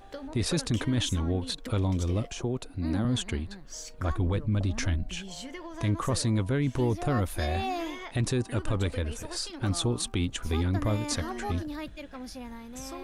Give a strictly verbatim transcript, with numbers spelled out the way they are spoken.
The Assistant Commissioner walked along a short and narrow street, like a wet muddy trench, then crossing a very broad thoroughfare, entered a public edifice and sought speech with a young private secretary.